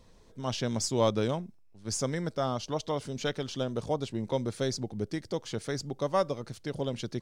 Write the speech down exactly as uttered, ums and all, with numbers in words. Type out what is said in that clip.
מה שהם עשו עד היום, ושמים את ה-שלושת אלפים שקל שלהם בחודש במקום בפייסבוק, בטיק טוק, שפייסבוק עבד, רק הבטיחו להם שטיק